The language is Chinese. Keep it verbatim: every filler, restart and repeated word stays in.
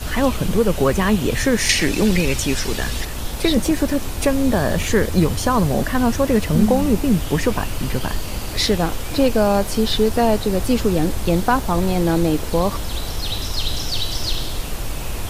还有很多的国家也是使用这个技术的。这个技术它真的是有效的吗？我看到说这个成功率并不是百分之百。是的，这个其实在这个技术研研发方面呢，美国